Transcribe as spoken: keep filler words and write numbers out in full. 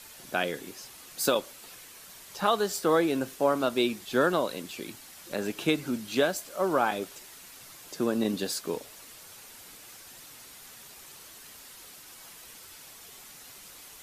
diaries. So, tell this story in the form of a journal entry as a kid who just arrived to a ninja school.